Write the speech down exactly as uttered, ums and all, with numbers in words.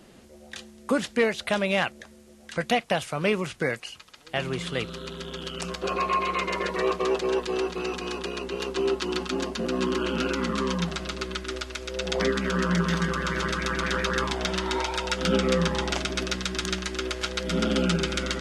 Good spirits coming out. Protect us from evil spirits as we sleep.